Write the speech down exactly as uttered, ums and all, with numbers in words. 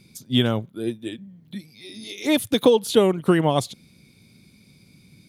you know, if the Cold Stone Cream Austin